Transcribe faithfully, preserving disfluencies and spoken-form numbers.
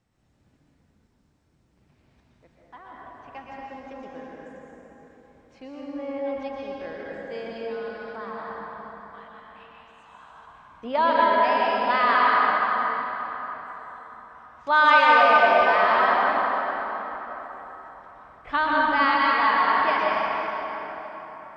Ah, check out two little dicky birds. Two little dicky birds sitting on a cloud. One name soft, the other name loud. Fly away loud. Come back.